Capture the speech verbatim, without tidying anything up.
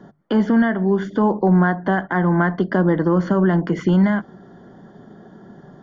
Es un arbusto o mata aromática verdosa o blanquecina.